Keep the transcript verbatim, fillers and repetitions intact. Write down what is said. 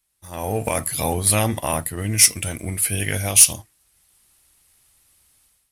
Hao war grausam, argwöhnisch und ein unfähiger Herrscher.